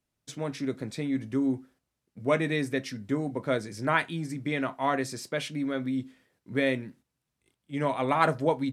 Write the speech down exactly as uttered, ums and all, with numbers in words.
just want you to continue to do what it is that you do, because it's not easy being an artist, especially when we, when, you know, a lot of what we